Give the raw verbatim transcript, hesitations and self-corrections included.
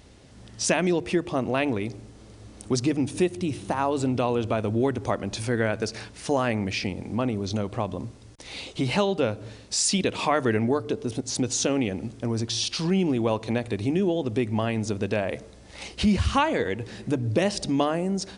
Samuel Pierpont Langley was given fifty thousand dollars by the War Department to figure out this flying machine. Money was no problem. He held a seat at Harvard and worked at the Smithsonian and was extremely well connected. He knew all the big minds of the day. He hired the best minds